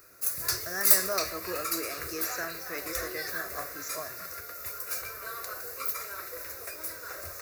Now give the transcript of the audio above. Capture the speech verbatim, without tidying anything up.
Another member of the group agreed and gave some creative suggestions of his own.